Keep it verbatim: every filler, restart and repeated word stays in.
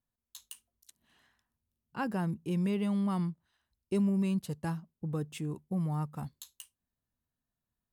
Aga m emere nwa m emume ncheta ụbọchị ụmụaka.